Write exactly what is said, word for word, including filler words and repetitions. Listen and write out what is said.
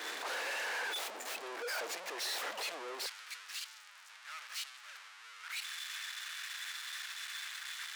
I think there's two ways.